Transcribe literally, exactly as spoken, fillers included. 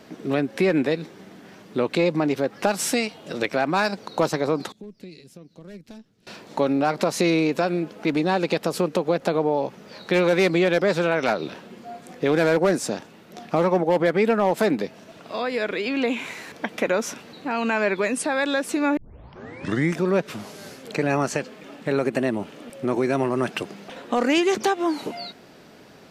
no entienden lo que es manifestarse, reclamar cosas que son justas y son correctas, con actos así tan criminales que este asunto cuesta como, creo que diez millones de pesos en arreglarla. Es una vergüenza. Ahora como Copiapino nos ofende. ¡Ay, horrible! Asqueroso. Es una vergüenza verlo así más. Ridículo es. ¿Qué le vamos a hacer? Es lo que tenemos. No cuidamos lo nuestro. Horrible estamos.